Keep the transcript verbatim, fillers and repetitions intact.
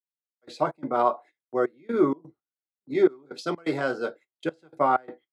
He's talking about where you, you, if somebody has a justified